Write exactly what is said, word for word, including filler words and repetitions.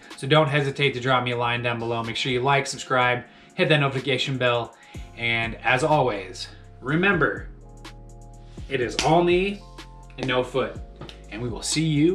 So don't hesitate to drop me a line down below. Make sure you like, subscribe, hit that notification bell. And as always, remember, it is all knee and no foot. And we will see you